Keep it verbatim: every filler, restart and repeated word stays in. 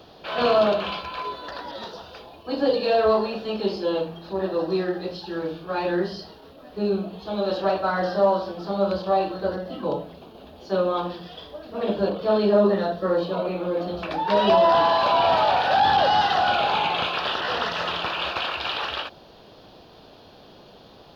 Uh, we put together what we think is a sort of a weird mixture of writers, who some of us write by ourselves and some of us write with other people. So um, we're going to put Kelly Hogan up first. Y'all give her attention. Kelly Hogan.